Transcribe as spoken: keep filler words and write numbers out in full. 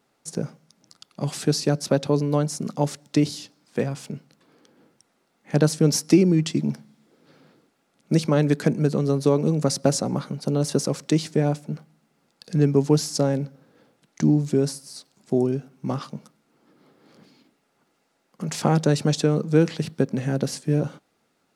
auch fürs Jahr zweitausendneunzehn auf dich werfen. Herr, dass wir uns demütigen. Nicht meinen, wir könnten mit unseren Sorgen irgendwas besser machen, sondern dass wir es auf dich werfen, in dem Bewusstsein, du wirst's wohl machen. Und Vater, ich möchte wirklich bitten, Herr, dass wir